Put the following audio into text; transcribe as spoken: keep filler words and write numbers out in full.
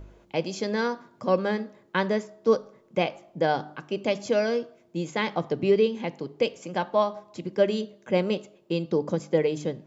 Additional comment understood that the architectural design of the building had to take Singapore typically climate into consideration.